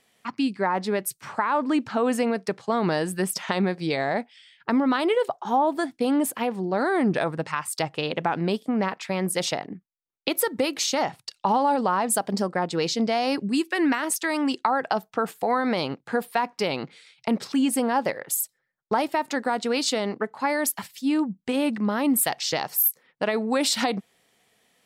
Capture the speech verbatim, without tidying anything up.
happy graduates proudly posing with diplomas this time of year, I'm reminded of all the things I've learned over the past decade about making that transition. It's a big shift. All our lives up until graduation day, we've been mastering the art of performing, perfecting, and pleasing others. Life after graduation requires a few big mindset shifts that I wish I'd